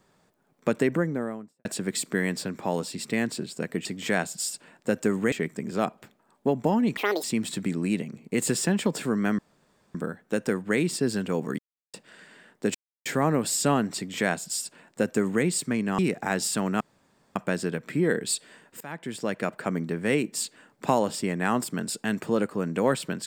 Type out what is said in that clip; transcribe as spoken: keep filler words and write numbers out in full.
But they bring their own sets of experience and policy stances that could suggest that the race shake things up. While Bonnie seems to be leading, it's essential to remember that the race isn't over yet. The Toronto Sun suggests that the race may not be as sewn up as it appears. Factors like upcoming debates, policy announcements, and political endorsements